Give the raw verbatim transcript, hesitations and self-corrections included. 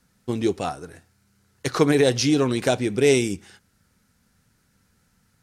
con Dio Padre. E come reagirono i capi ebrei